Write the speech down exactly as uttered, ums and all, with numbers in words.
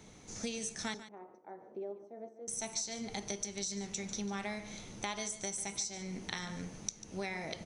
please contact our field services section at the Division of Drinking Water. That is the section um, where